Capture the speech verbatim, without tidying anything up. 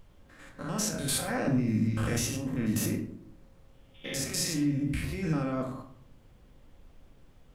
Comment ça peut se faire, des, des pressions politiques? Est-ce que c'est impliqué dans leur